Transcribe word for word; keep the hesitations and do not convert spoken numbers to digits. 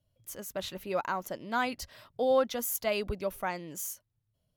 especially if you're out at night, or just stay with your friends